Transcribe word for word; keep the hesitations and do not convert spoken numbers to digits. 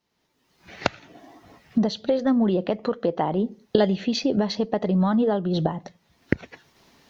Després de morir aquest propietari, l'edifici va ser patrimoni del bisbat.